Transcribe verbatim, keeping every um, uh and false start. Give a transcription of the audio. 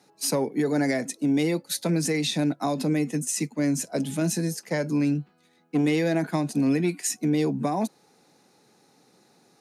So you're going to get email customization, automated sequence, advanced scheduling, email and account analytics, email bounce